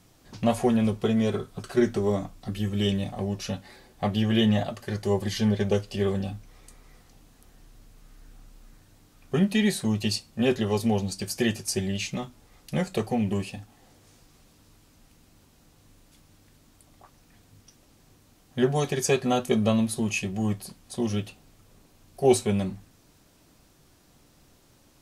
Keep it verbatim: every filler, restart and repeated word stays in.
на фоне, например, открытого объявления, а лучше объявления открытого в режиме редактирования. Поинтересуйтесь, нет ли возможности встретиться лично, ну и в таком духе. Любой отрицательный ответ в данном случае будет служить косвенным